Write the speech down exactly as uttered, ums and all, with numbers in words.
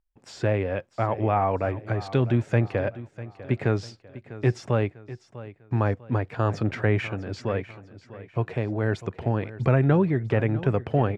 say it out loud. I, I still do think it because it's like my my concentration is like, okay, where's the point? But I know you're getting to the point.